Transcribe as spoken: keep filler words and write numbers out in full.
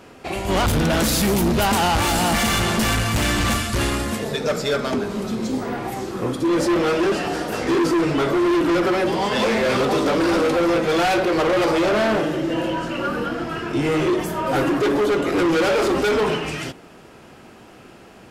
La ciudad. José García Hernández. Agustín García Hernández. ¿Tienes el mejor video también? El otro también es el mejor del canal que amarró la señora. Y a ti te puso aquí en el Esmeralda, Sotelo.